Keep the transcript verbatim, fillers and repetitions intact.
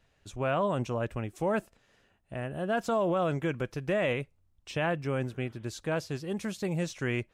as well on July twenty-fourth. And, and that's all well and good, but today, Chad joins me to discuss his interesting history